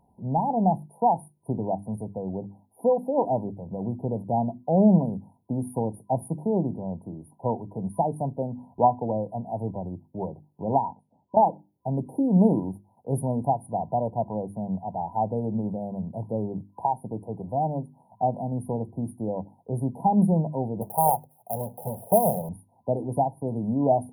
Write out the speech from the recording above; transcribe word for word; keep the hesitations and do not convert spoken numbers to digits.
not enough trust to the Russians that they would fulfill everything, that we could have done only these sorts of security guarantees. Quote, we couldn't say something, walk away, and everybody would relax. But, and the key move is when he talks about better preparation, about how they would move in and if they would possibly take advantage of any sort of peace deal, is he comes in over the top and it confirms that it was actually the U S